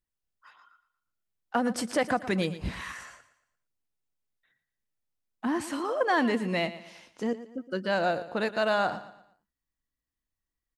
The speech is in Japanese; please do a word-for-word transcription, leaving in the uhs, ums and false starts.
あのちっちゃいカップに。あ、そうなんですね。じゃあ、ちょっとじゃあ、これから